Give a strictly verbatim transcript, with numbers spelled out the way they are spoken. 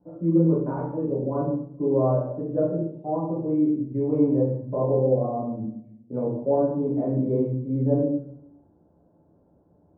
Cuban was actually the one who uh, suggested possibly doing this bubble, um, you know, quarantine N B A season.